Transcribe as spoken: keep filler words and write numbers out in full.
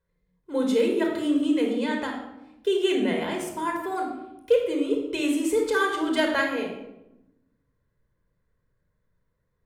مجھے یقین ہی نہیں آتا کہ یہ نیا اسمارٹ فون کتنی تیزی سے چارج ہو جاتا ہے!